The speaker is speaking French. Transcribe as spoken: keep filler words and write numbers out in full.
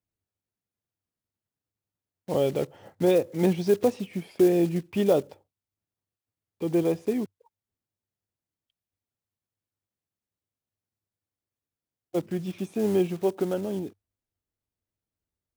Ouais, d'accord. Mais, mais je sais pas si tu fais du pilates. T'as déjà essayé ou pas plus difficile, mais je vois que maintenant, il...